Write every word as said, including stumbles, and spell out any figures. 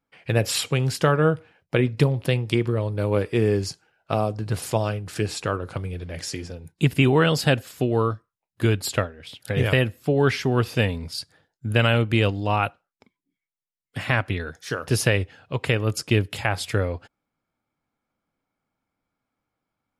and that swing starter, but I don't think Gabriel Noah is uh, the defined fifth starter coming into next season. If the Orioles had four good starters, right? Yeah. If they had four sure things, then I would be a lot happier sure. to say, okay, let's give Castro